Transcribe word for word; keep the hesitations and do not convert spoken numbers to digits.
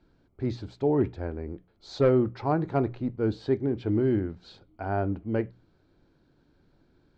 piece of storytelling. So trying to kind of keep those signature moves and make